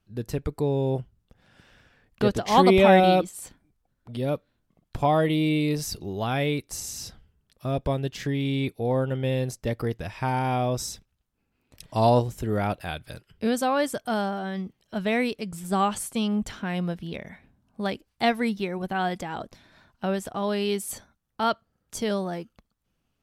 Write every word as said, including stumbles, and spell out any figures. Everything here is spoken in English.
the typical go to all the parties. Up. Yep. Parties, lights up on the tree, ornaments, decorate the house, all throughout Advent. It was always a, a very exhausting time of year. Like every year, without a doubt. I was always up till like